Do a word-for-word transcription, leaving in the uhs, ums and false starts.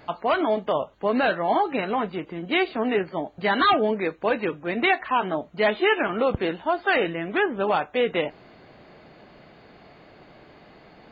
upon onto, Pomerong and Longit in Jason, Jana Wongi, Podio, Gwende Kano, Jashiran Lopil, Hosso, Linguiz, the Wapede.